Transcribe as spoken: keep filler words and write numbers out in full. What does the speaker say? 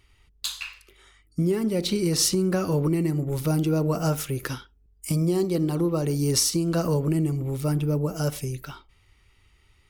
Nnyanja ki esinga obunene mu buvanjuba bwa Africa? Ennyanja Nalubale y'esinga obunene mu buvanjuba bwa Africa.